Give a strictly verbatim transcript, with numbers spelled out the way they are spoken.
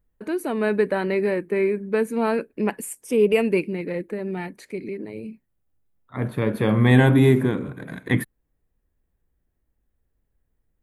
तो समय बिताने गए थे, बस वहाँ स्टेडियम देखने गए थे, मैच के लिए नहीं। अच्छा अच्छा, मेरा भी एक